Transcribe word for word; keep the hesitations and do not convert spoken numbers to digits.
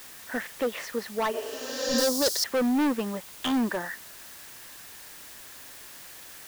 Her face was white, and her lips were moving with anger.